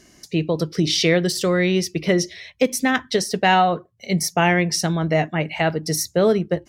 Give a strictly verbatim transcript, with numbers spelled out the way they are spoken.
people to please share the stories, because it's not just about inspiring someone that might have a disability, but